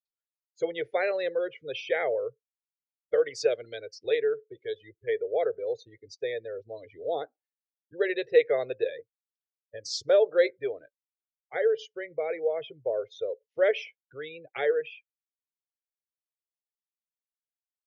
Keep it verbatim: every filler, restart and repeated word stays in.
So when you finally emerge from the shower, thirty-seven minutes later, because you pay the water bill so you can stay in there as long as you want, you're ready to take on the day and smell great doing it. Irish Spring Body Wash and Bar Soap. Fresh, green, Irish.